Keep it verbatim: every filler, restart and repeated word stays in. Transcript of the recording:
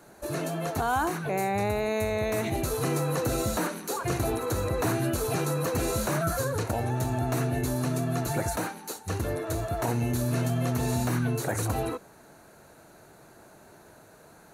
Oke. Om Flexo. Om Flexo.